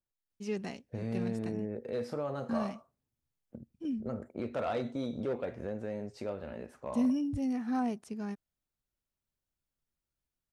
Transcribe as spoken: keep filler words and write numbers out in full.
にじゅう代やってましたね。えー、え、それはなんはい。か、うん。なんか言ったら アイティー 業界って全然違うじゃないですか。全然、はい、違い